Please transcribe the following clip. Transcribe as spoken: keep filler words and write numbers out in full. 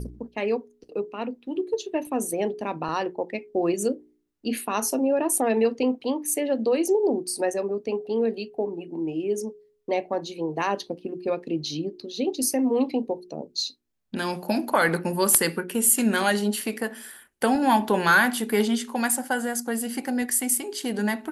porque aí eu, eu paro tudo que eu estiver fazendo, trabalho, qualquer coisa, e faço a minha oração. É meu tempinho que seja dois minutos, mas é o meu tempinho ali comigo mesmo, né, com a divindade, com aquilo que eu acredito. Gente, isso é muito importante. Não, concordo com você, porque senão a gente fica tão automático e a gente começa a fazer as coisas e fica meio que sem sentido, né?